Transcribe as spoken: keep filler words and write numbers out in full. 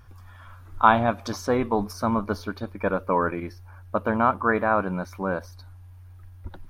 I have disabled some of the certificate authorities, but they're not grayed out in this list.